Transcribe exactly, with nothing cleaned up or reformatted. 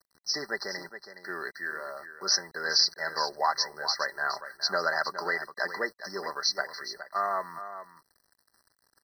Steve McKinney, if you're, if you're uh, listening to this and or watching this right now, just know that I have a great a great deal of respect for you. Um,